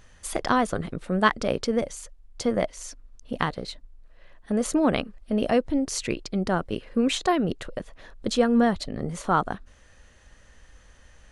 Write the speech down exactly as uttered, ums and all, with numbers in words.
Set eyes on him from that day to this, to this, he added. And this morning, in the open street in Derby, whom should I meet with but young Merton and his father?